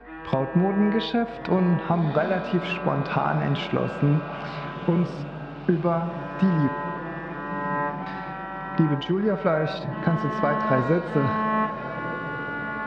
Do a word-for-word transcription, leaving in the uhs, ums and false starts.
Brautmodengeschäft und haben relativ spontan entschlossen, uns über die Liebe. Liebe Julia, vielleicht kannst du zwei, drei Sätze